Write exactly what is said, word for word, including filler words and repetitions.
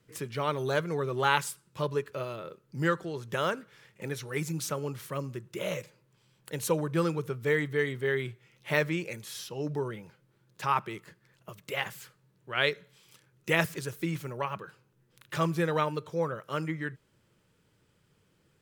to John eleven, where the last public uh, miracle is done, and it's raising someone from the dead. And so we're dealing with a very, very, very heavy and sobering topic of death, right? Death is a thief and a robber. Comes in around the corner, under your